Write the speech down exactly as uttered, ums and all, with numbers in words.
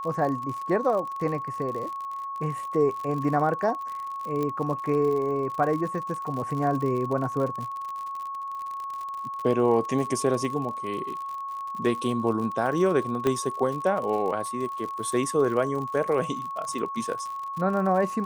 o sea, el izquierdo tiene que ser, ¿eh? Este, en Dinamarca, eh, como que para ellos esto es como señal de buena suerte. Pero tiene que ser así como que, de que involuntario, de que no te diste cuenta, o así de que pues se hizo del baño un perro y así lo pisas. No, no, no, es,